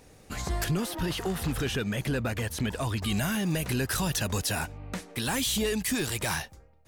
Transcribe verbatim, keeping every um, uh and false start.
Knusprig ofenfrische Meckle-Baguettes mit Original Meckle Kräuterbutter. Gleich hier im Kühlregal.